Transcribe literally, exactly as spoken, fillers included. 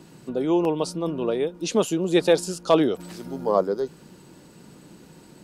yoğun olmasından dolayı içme suyumuz yetersiz kalıyor. Bizim bu mahallede